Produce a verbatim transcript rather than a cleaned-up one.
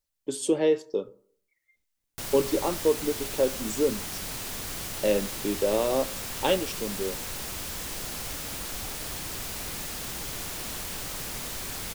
bis zur Hälfte. Und die Antwortmöglichkeiten sind entweder eine Stunde,